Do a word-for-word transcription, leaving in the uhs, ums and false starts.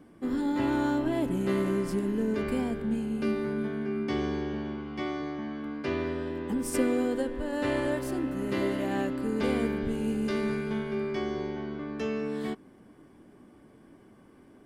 How it is you look at me, and so the person that I couldn't be.